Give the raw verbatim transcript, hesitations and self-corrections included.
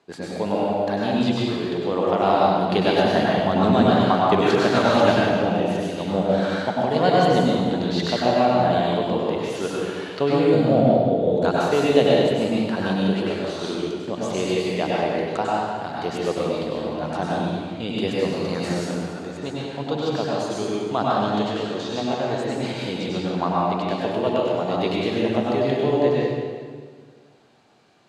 ですね、この谷地区というところから抜け出したい、まあ、沼にはまっている方が多いと思うんですけども、まあ、これはですね、本当に仕方がないことです。というのも、学生時代にですね、他人と比較する成績であったりとか、テスト勉強の中身、テストの点数ですね、本当に比較する、まあ、他人と比較しながらですね、自分の学んできたことがどこまでできているのかというところで、